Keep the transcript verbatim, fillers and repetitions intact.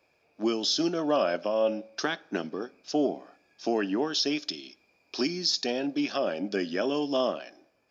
will soon arrive on track number four. For your safety, please stand behind the yellow line.